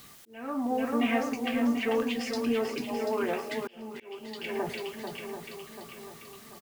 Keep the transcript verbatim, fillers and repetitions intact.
No more than has the King George's Field Memorial.